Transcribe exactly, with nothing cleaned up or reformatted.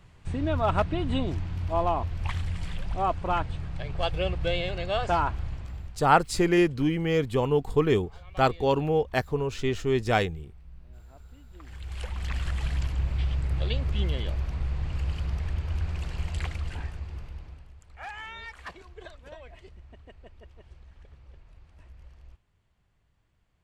Sim mesmo, rapidinho. Olha lá, ó. Ó a prática. Tá enquadrando bem aí o negócio? Tá. চার ছেলে দুই মেয়ের জনক হলেও তার কর্ম এখনো শেষ হয়ে যায়নি। Limpinho aí, ó.